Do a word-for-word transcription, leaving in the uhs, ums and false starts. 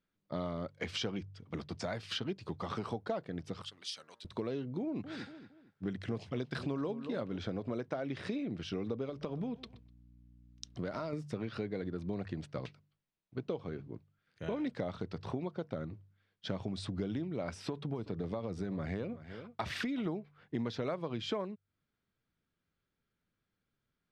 האפשרית, אבל התוצאה האפשרית היא כל כך רחוקה, כי אני צריך עכשיו לשנות את כל הארגון, ולקנות מלא טכנולוגיה, ולשנות מלא תהליכים, ושלא לדבר על תרבות. ואז צריך רגע להגיד, אז בואו נקים סטארט-אפ, בתוך הארגון. בואו ניקח את התחום הקטן, שאנחנו מסוגלים לעשות בו את הדבר הזה מהר, אפילו אם בשלב הראשון,